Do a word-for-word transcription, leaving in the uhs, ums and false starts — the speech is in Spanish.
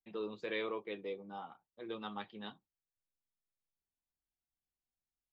de un cerebro que el de una, el de una máquina.